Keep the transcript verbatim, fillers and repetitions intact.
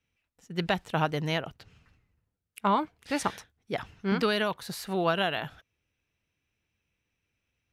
Så det är bättre att ha det neråt. Ja, det är sant. Ja, mm. Då är det också svårare